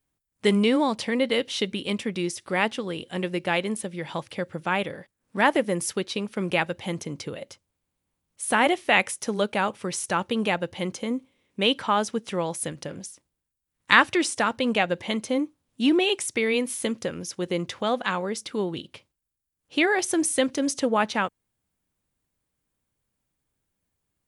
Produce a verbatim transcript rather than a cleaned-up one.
The new alternative should be introduced gradually under the guidance of your healthcare provider, rather than switching from gabapentin to it. Side effects to look out for: stopping gabapentin may cause withdrawal symptoms. After stopping gabapentin, you may experience symptoms within twelve hours to a week. Here are some symptoms to watch out